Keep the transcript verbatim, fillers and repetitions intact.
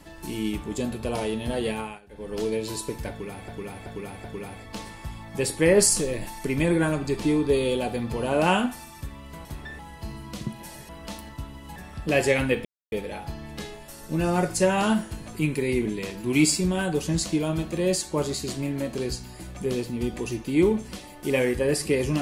i pujant tota la gallinera ja el recorregut és espectacular, espectacular, espectacular, espectacular. Després, eh, primer gran objectiu de la temporada, la Gegant de Pedra. Una marxa increïble, duríssima, dos-cents quilòmetres, quasi sis mil metres de desnivell positiu, i la veritat és que és una